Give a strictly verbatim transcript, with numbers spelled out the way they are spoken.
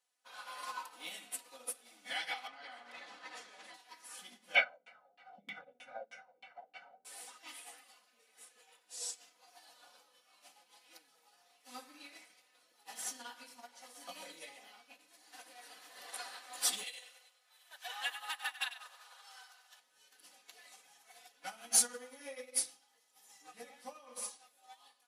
Serving eight. We're getting close.